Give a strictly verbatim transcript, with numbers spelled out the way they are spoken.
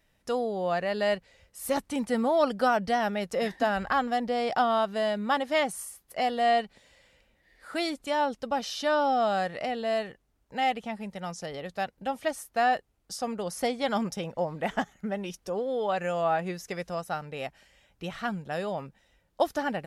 år, eller sätt inte mål, goddammit, utan använd dig av manifest, eller skit i allt och bara kör, eller nej, det kanske inte någon säger, utan de flesta som då säger någonting om det här med nytt år och hur ska vi ta oss an det, det handlar ju om, ofta handlar det